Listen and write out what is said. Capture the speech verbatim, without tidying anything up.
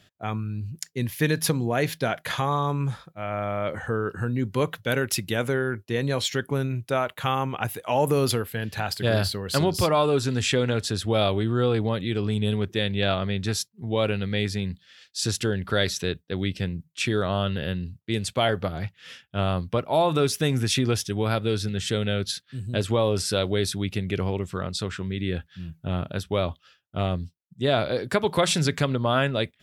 um, infinitum life dot com, uh, her her new book, Better Together, Danielle Strickland dot com. I think all those are fantastic yeah. resources. And we'll put all those in the show notes as well. We really want you to lean in with Danielle. I mean, just what an amazing sister in Christ that that we can cheer on and be inspired by. Um, but all of those things that she listed, we'll have those in the show notes, mm-hmm. as well as uh, ways that we can get a hold of her on social media mm. uh, as well. Um, yeah, a couple of questions that come to mind, like